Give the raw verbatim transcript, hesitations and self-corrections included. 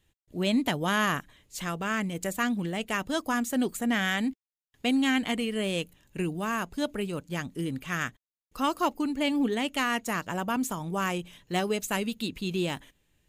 เว้นแต่ว่าชาวบ้านเนี่ยจะสร้างหุ่นไล่กาเพื่อความสนุกสนานเป็นงานอดิเรกหรือว่าเพื่อประโยชน์อย่างอื่นค่ะขอขอบคุณเพลงหุ่นไล่กาจากอัลบั้มสองวัยและเว็บไซต์วิกิพีเดีย